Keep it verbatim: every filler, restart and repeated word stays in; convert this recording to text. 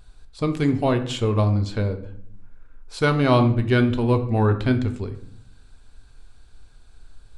Something white showed on his head. Semyon began to look more attentively.